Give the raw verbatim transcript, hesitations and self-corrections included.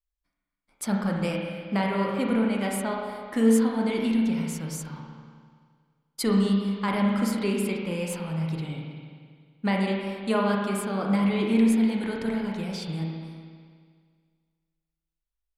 청컨대 나로 헤브론에 가서 그 서원을 이루게 하소서. 종이 아람 구술에 있을 때에 서원하기를 만일 여호와께서 나를 예루살렘으로 돌아가게 하시면